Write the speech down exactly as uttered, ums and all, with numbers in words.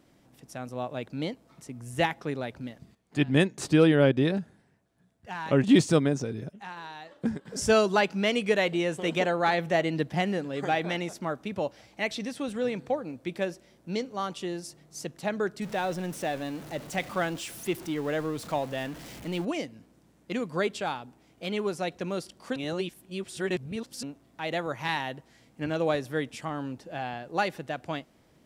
If it sounds a lot like mint, it's exactly like mint. Did uh, Mint steal your idea? Uh, or did you steal Mint's idea? Uh, so like many good ideas, they get arrived at independently by many smart people. And actually, this was really important because Mint launches September two thousand seven at TechCrunch fifty or whatever it was called then, and they win. They do a great job. And it was like the most critically I'd ever had in an otherwise very charmed uh, life at that point.